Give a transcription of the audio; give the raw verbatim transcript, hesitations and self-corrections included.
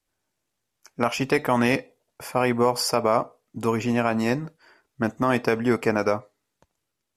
L'architecte en est Faribor Sabah, d'origine iranienne, maintenant établi au Canada.